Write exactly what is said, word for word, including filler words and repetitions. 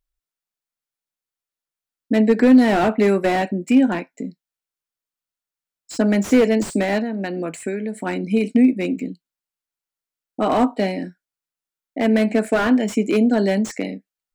Man begynder at opleve verden direkte, så man ser den smerte, man måtte føle fra en helt ny vinkel, og opdager, at man kan forandre sit indre landskab